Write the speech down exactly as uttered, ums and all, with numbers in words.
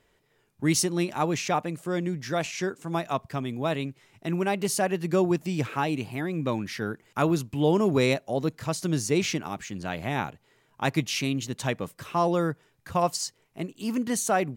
Recently, I was shopping for a new dress shirt for my upcoming wedding, and when I decided to go with the Hyde herringbone shirt, I was blown away at all the customization options I had. I could change the type of collar, cuffs, and even decide